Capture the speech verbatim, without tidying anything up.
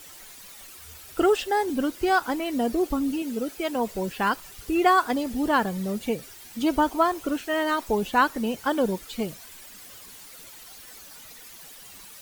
કૃષ્ણ નૃત્ય અને નદુભંગી નૃત્યનો પોશાક પીળા અને ભૂરા રંગનો છે, જે ભગવાન કૃષ્ણના પોશાકને અનુરૂપ છે.